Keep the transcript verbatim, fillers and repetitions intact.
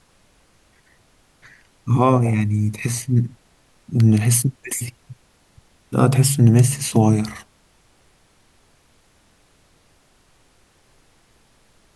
اه يعني تحس ان إن تحس ان ميسي. اه تحس ان ميسي صغير.